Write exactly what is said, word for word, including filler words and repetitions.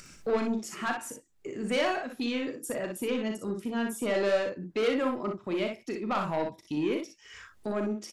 und hat sehr viel zu erzählen, wenn es um finanzielle Bildung und Projekte überhaupt geht. Und